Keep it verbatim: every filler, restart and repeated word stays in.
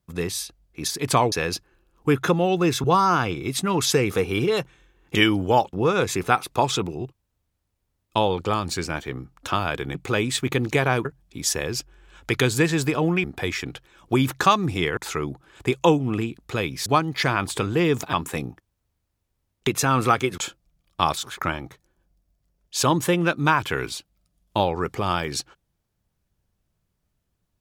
this, he it all says, we've come all this way, it's no safer here. Do what worse, if that's possible. All glances at him, tired and in place we can get out, he says, because this is the only patient we've come here through, the only place, one chance to live something. It sounds like it, asks Crank. Something that matters, All replies.